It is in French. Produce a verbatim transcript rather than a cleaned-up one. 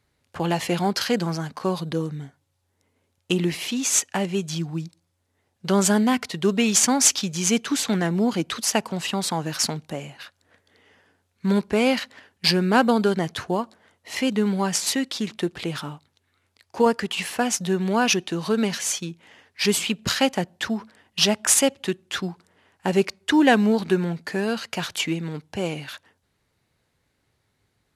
pour la faire entrer dans un corps d'homme. Et le Fils avait dit oui, dans un acte d'obéissance qui disait tout son amour et toute sa confiance envers son Père. « Mon Père, je m'abandonne à toi, fais de moi ce qu'il te plaira. Quoi que tu fasses de moi, je te remercie, je suis prête à tout, j'accepte tout, avec tout l'amour de mon cœur, car tu es mon Père. »